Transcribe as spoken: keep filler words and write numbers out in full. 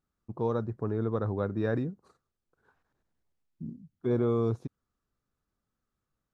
cinco horas disponibles para jugar diario. Pero sí,